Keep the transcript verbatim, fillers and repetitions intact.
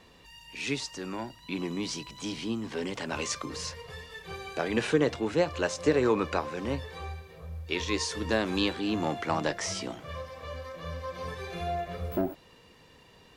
Justement, une musique divine venait à ma rescousse. Par une fenêtre ouverte, la stéréo me parvenait et j'ai soudain mûri mon plan d'action.